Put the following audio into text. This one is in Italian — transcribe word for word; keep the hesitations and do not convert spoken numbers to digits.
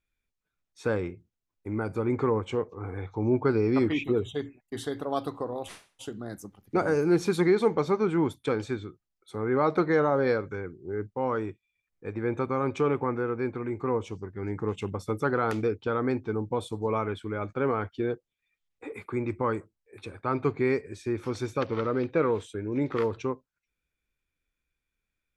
sei in mezzo all'incrocio, eh, comunque devi Capito, ti uscire. sei, ti sei trovato con Rosso in mezzo No, eh, praticamente. nel senso che io sono passato giusto, cioè nel senso, sono arrivato che era verde, e poi è diventato arancione quando ero dentro l'incrocio, perché è un incrocio abbastanza grande, chiaramente non posso volare sulle altre macchine, e, e quindi poi, cioè, tanto che se fosse stato veramente rosso in un incrocio,